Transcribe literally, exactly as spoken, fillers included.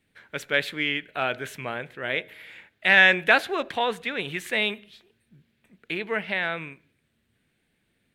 especially uh, this month, right? And that's what Paul's doing. He's saying Abraham